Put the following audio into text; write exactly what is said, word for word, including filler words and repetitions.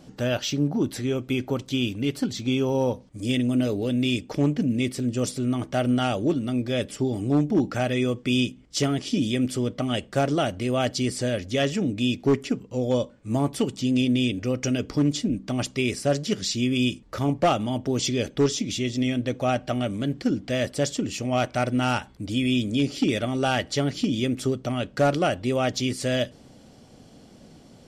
다 신구 트리오 비코르티 네틀시게요 니르고나 원니 콘든 네틀 조슬낭 타르나 울낭가 추 ngombu 카레요 비 장히 염초 땅아 카르라 데와치서 야중기 고춥 오고 망축 징이니 로트네 푼친 땅스테 서지 시위 캄파 망포시게 도식 시즈니온데과 땅아 멘틀데 자출 숑와 타르나 디위 니히랑라 장히 염초 땅아 카르라 데와치서